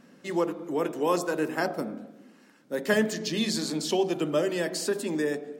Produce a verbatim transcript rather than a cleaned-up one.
See what it, what it was that had happened. They came to Jesus and saw the demoniac sitting there